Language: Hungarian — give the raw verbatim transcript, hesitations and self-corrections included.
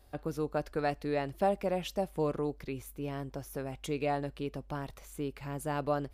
találkozókat követően felkereste Forró Krisztiánt, a szövetség elnökét a párt székházában.